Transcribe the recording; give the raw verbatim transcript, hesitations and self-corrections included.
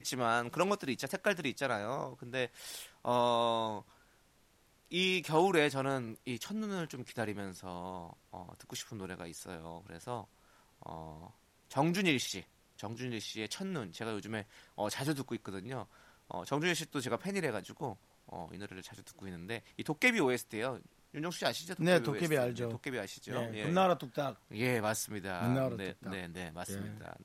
있지만 그런 것들이 있죠. 색깔들이 있잖아요. 근데 어, 이 겨울에 저는 이 첫눈을 좀 기다리면서 어, 듣고 싶은 노래가 있어요. 그래서 어, 정준일 씨, 정준일 씨의 첫눈 제가 요즘에 어, 자주 듣고 있거든요. 어, 정준일 씨도 제가 팬이래가지고 어, 이 노래를 자주 듣고 있는데 이 도깨비 오에스티예요. 윤정수 씨 아시죠? 도깨비 네, 도깨비 오에스티. 알죠. 도깨비 아시죠? 네, 예. 금나라 뚝딱. 예, 맞습니다. 금나라 네, 뚝딱. 네, 네, 맞습니다. 예.